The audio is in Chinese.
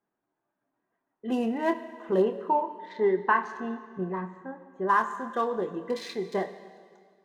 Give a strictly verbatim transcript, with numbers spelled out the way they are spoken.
里约普雷托是巴西米纳斯吉拉斯州的一个市镇。